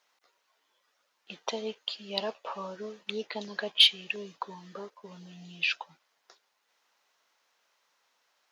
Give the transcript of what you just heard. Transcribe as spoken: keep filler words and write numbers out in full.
Itariki ya raporo y iganagaciro igomba kubamenyeshwa